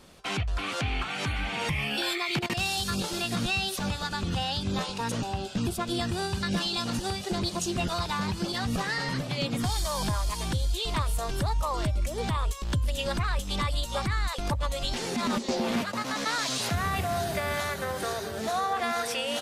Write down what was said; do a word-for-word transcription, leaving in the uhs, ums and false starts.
潔く赤いラブスーツのみ干してごらんよさ。震えてそのままに嫌い想像超えてくらい。いつ言わない嫌いじゃない他無理なのにまたかない。最後で望むのらしい